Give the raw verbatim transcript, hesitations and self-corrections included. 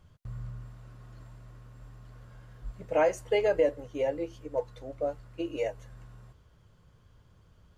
Die Preisträger werden jährlich im Oktober geehrt.